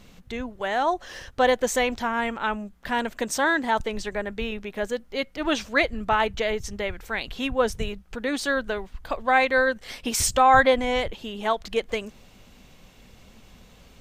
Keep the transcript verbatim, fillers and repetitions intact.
do well, but at the same time I'm kind of concerned how things are going to be, because it, it, it was written by Jason David Frank. He was the producer, the writer, he starred in it, he helped get things